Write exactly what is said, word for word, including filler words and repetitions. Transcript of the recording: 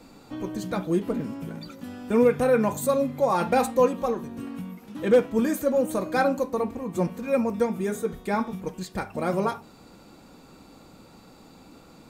प्रतिष्ठा हो पारि नथिला तेणु एठारे नक्सलको आडास्थली पलटिथिला। एबे पुलिस एवं सरकार तरफ जंत्री रे मध्य बीएसएफ कैंप प्रतिष्ठा करागला।